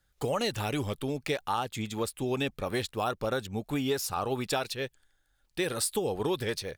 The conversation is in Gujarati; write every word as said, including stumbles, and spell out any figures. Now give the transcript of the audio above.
કોણે ધાર્યું હતું કે આ ચીજવસ્તુઓને પ્રવેશદ્વાર પર જ મૂકવી એ સારો વિચાર છે? તે રસ્તો અવરોધે છે.